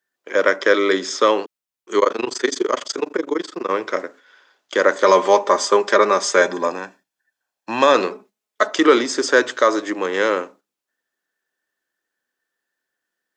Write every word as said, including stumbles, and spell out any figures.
Era aquela eleição, eu a eu não sei se eu acho que você não pegou isso não, hein, cara, que era aquela votação que era na cédula, né. Mano, aquilo ali você saía de casa de manhã